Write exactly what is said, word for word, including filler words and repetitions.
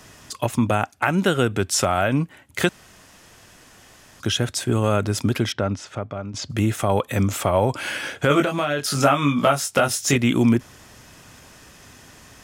Offenbar andere bezahlen. Chris, Geschäftsführer des Mittelstandsverbands B V M V. Hören wir doch mal zusammen, was das C D U mit